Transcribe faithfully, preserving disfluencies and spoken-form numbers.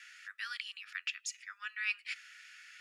vulnerability in your friendships. If you're wondering